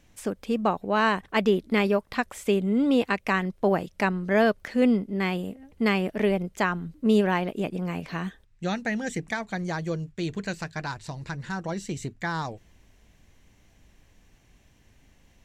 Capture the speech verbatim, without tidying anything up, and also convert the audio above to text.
สุดที่บอกว่าอดีตนายกทักษิณมีอาการป่วยกำเริบขึ้นในในเรือนจำมีรายละเอียดยังไงคะย้อนไปเมื่อสิบเก้ากันยายนปีพุทธศักราชสองพันห้าร้อยสี่สิบเก้า